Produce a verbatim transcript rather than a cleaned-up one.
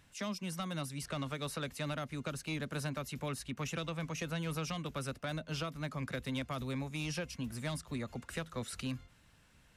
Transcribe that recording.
Wciąż nie znamy nazwiska nowego selekcjonera piłkarskiej reprezentacji Polski. Po środowym posiedzeniu zarządu P Z P N żadne konkrety nie padły, mówi rzecznik związku Jakub Kwiatkowski.